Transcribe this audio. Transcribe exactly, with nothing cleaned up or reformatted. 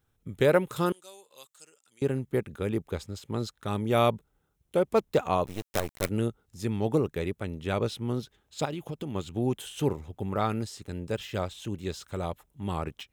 بیرم خان گوٚو ٲخٕر امیرن پٮ۪ٹھ غٲلب گژھنَس منٛز کامیاب، تۄپتہٕ تہِ آو یہِ طے کرنہٕ زِ مغل کَرِ پنجابس منٛز ساروِی کھۄتہٕ مضبوٗط سُر حکمران سکندر شاہ سوری یَس خٕلاف مارچ۔